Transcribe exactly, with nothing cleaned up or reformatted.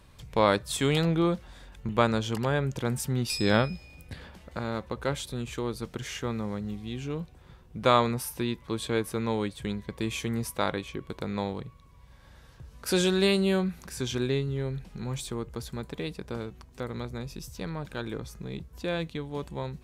по тюнингу. Б нажимаем. Трансмиссия. Э, пока что ничего запрещенного не вижу. Да, у нас стоит, получается, новый тюнинг. Это еще не старый чип, это новый. К сожалению, к сожалению, можете вот посмотреть, это тормозная система, колесные тяги, вот вам.